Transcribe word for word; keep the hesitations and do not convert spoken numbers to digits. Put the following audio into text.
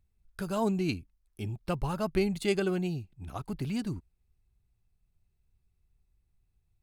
చక్కగా ఉంది! ఇంత బాగా పెయింట్ చేయగలవని నాకు తెలియదు.